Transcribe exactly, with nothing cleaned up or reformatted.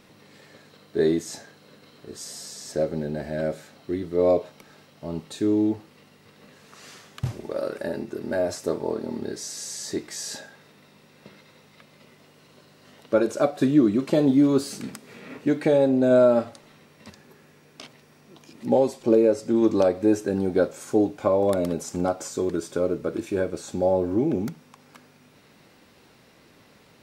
Bass is seven and a half. Reverb on two. Well, and the master volume is six. But it's up to you. You can use, you can, uh, most players do it like this, then you got full power and it's not so distorted. But if you have a small room,